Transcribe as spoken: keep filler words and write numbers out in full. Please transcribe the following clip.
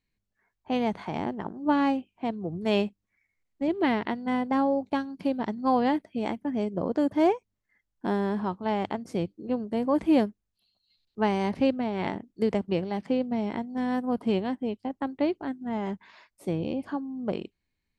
hay là thả lỏng vai hay bụng nè. Nếu mà anh à, đau chân khi mà anh ngồi á thì anh có thể đổi tư thế, à, hoặc là anh sẽ dùng cái gối thiền. Và khi mà điều đặc biệt là khi mà anh à, ngồi thiền á thì cái tâm trí của anh là sẽ không bị